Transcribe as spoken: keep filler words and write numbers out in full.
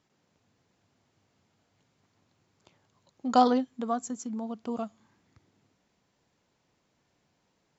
голы двадцать седьмого тура